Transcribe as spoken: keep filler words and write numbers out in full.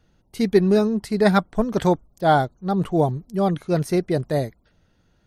ที่เป็นเมืองที่ได้รับผลกระทบจากน้ำท่วมย้อนเขื่อนเซเปียนแตก